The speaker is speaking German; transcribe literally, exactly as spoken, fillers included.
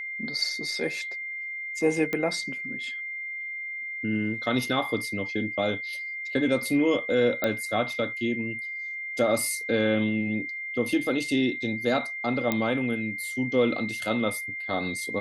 Und das ist echt sehr, sehr belastend für mich. Hm, kann ich nachvollziehen, auf jeden Fall. Ich kann dir dazu nur äh, als Ratschlag geben, dass ähm, du auf jeden Fall nicht die, den Wert anderer Meinungen zu doll an dich ranlassen kannst oder